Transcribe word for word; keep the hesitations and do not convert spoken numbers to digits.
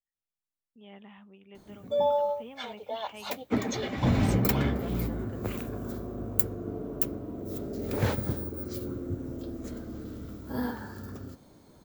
يا لهوي للدرجة دي! طب بس هي ما عملتلوش حاجة.